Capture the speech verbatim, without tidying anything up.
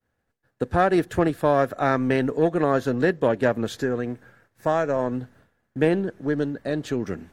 The party of twenty-five armed men, organised and led by Governor Stirling, fired on men, women and children.